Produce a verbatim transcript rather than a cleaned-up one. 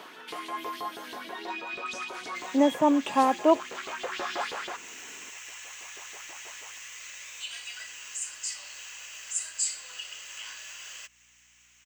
na sam tha tuk